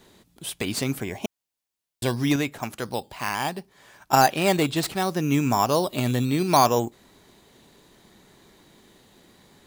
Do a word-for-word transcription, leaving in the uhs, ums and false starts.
spacing for your hand. It's a really comfortable pad, uh, and they just came out with a new model, and the new model